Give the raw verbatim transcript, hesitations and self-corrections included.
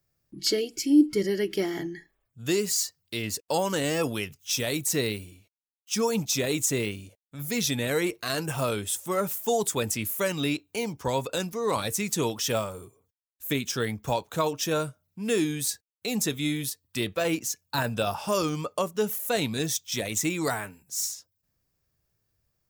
J T did it again. This is On Air with J T. Join J T, visionary and host for a four twenty friendly improv and variety talk show, featuring pop culture, news, interviews, debates, and the home of the famous J T Rants.